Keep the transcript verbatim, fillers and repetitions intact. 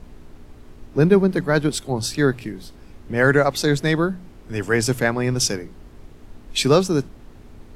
Linda went to graduate school in Syracuse, married her upstairs neighbor, and they've raised a family in the city. She loves the